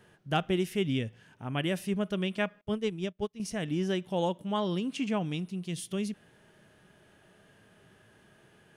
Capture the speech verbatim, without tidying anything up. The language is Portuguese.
da periferia. A Maria afirma também que a pandemia potencializa e coloca uma lente de aumento em questões